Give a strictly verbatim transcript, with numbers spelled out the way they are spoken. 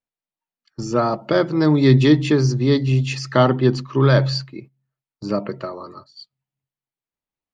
"Zapewne jedziecie zwiedzić skarbiec królewski?" zapytała nas.